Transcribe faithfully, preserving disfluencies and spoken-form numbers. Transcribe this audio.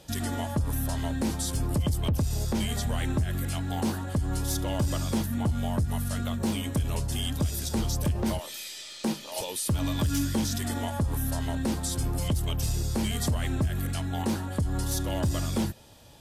Digging my heart from my roots and weeds, my bleeds right back in the arm. No scar, but I left my mark. My friend got cleaned and no deed. Life is just that dark. Clothes smelling like trees. Digging my heart from my roots and weeds, my bleeds right back in the arm. No scar, but I left